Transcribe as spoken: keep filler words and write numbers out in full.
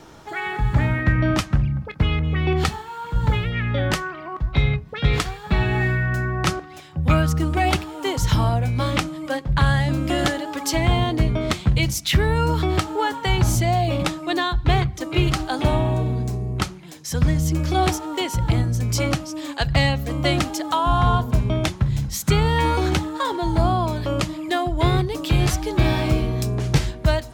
Words can break this heart of mine, but I'm good at pretending it's true what they say. We're not meant to be alone. So listen close, this ends in tears of everything to offer. Still, I'm alone, no one to kiss goodnight.